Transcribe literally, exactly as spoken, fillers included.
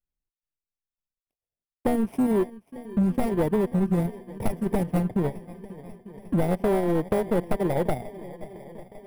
但是你像我这个同学，他去干仓库，然后包括他的老板，